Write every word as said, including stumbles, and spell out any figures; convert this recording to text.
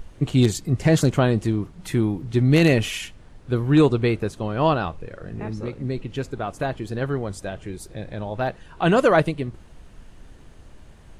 I think he is intentionally trying to to diminish the real debate that's going on out there and, and make, make it just about statues and everyone's statues and, and all that. Another, I think, imp-